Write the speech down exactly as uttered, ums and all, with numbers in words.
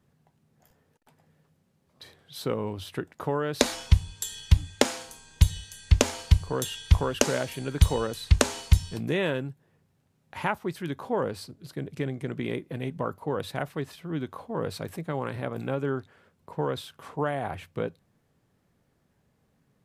So strict chorus, chorus, chorus crash into the chorus, and then halfway through the chorus, it's going to, going to be eight, an eight-bar chorus. Halfway through the chorus, I think I want to have another chorus crash, but